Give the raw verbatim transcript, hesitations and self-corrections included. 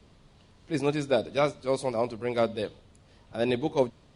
Please notice that. Just, just one I want to bring out there. And in the book of